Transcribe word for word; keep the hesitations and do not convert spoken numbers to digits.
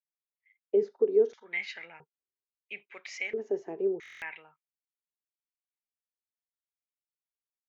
És curiós conèixer-la i potser necessari mostrar-la.